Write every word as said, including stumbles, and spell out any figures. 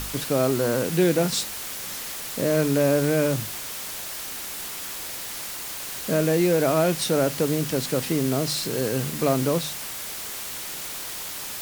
som ska dödas. Eller, eller göra allt så att de inte ska finnas bland oss.